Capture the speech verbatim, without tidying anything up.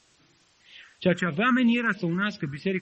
Ceea ce avea menirea să unească biserica